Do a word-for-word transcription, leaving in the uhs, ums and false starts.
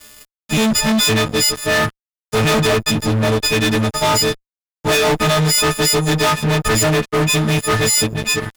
The intention of this affair, to have dead people meditated in the closet, lay open on the surface of the document presented urgently for his signature.